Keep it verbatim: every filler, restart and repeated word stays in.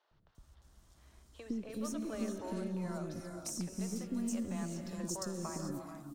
He was able to play at Roland Garros, convincingly advancing to the quarterfinals.